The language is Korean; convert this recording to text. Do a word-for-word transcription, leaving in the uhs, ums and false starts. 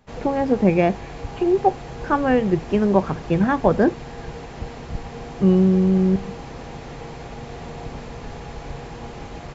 통해서 되게 행복함을 느끼는 것 같긴 하거든. 음,